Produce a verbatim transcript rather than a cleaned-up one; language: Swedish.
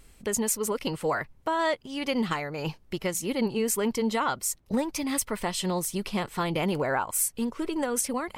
business was looking for. But you didn't hire me because you didn't use LinkedIn Jobs. LinkedIn has professionals you can't find anywhere else, including those who aren't